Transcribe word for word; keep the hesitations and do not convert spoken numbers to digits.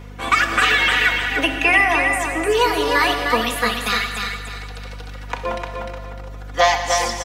The girls really like boys like that. That's